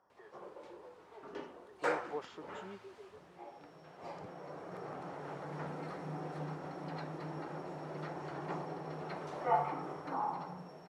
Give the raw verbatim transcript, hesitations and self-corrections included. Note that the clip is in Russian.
Я пошути.